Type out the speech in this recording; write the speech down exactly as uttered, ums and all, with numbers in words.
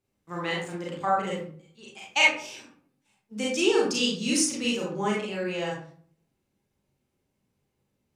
government, from the Department of e e the D-O-D used to be the one area